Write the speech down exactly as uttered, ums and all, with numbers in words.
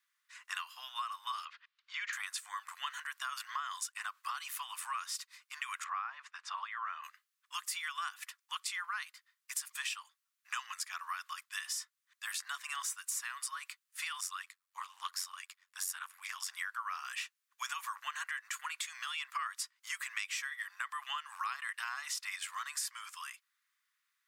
And a whole lot of love, you transformed one hundred thousand miles and a body full of rust into a drive that's all your own. Look to your left. Look to your right. It's official. No one's got a ride like this. There's nothing else that sounds like, feels like, or looks like the set of wheels in your garage. With over one hundred twenty-two million parts, you can make sure your number one ride or die stays running smoothly.